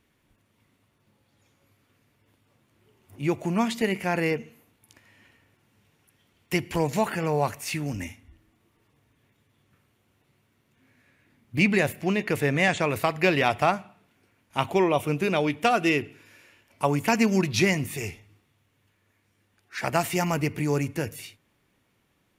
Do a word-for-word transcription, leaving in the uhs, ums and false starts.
E o cunoaștere care te provoacă la o acțiune. Biblia spune că femeia și-a lăsat găleata acolo la fântână, a uitat de, a uitat de urgențe și a dat seama de priorități.